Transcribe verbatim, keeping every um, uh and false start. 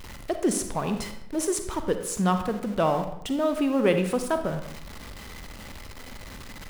At this point, Missus Puppets knocked at the door to know if we were ready for supper.